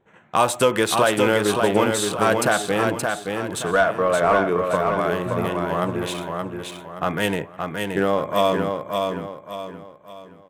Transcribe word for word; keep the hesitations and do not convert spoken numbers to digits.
I'll still get slightly nervous, but once I tap in, tap in, it's a wrap, bro. Like I don't give a fuck about anything anymore. I'm just, I'm just, I'm in it. I'm in it. You know, um, um, um.